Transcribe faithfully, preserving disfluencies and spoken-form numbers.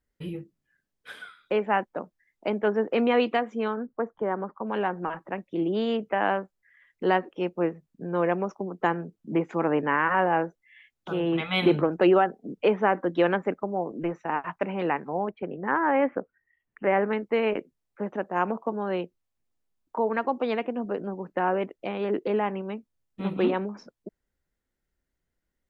Exacto. Entonces, en mi habitación, pues quedamos como las más tranquilitas, las que pues no éramos como tan desordenadas, Tan que de tremendo. pronto iban, exacto, que iban a ser como desastres en la noche, ni nada de eso. Realmente, pues tratábamos como de, con una compañera que nos, ve- nos gustaba ver el, el anime, nos Ujú. veíamos